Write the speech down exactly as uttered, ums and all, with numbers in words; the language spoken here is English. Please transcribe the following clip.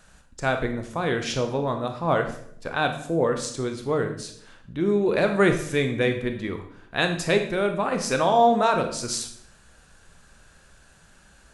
tapping the fire shovel on the hearth to add force to his words. "Do everything they bid you, and take their advice in all matters,